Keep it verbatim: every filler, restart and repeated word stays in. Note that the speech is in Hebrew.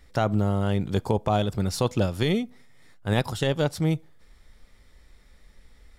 טאב ניין וקו-פיילוט מנסות להביא, אני רק חושב לעצמי,